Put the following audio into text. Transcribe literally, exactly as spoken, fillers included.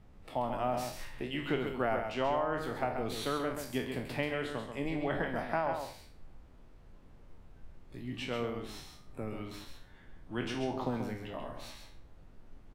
upon us that you could have grabbed jars or had those servants get containers from anywhere in the house, that you chose those ritual cleansing jars.